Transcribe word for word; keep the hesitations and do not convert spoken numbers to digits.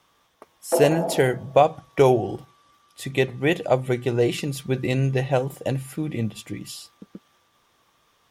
Senator Bob Dole to get rid of regulations within the health and food industries.